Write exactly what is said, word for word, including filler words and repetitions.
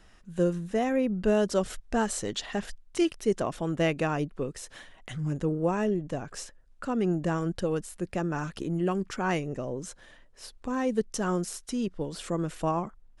The very birds of passage have ticked it off on their guidebooks, and when the wild ducks, coming down towards the Camargue in long triangles, spy the town steeples from afar,